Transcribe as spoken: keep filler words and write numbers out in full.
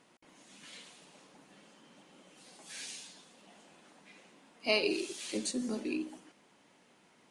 Hey, it's Libby.